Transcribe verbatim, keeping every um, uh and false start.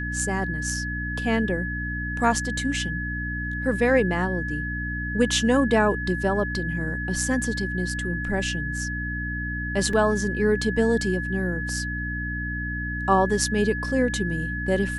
sadness, candor, prostitution, her very malady, which no doubt developed in her a sensitiveness to impressions, as well as an irritability of nerves. All this made it clear to me that if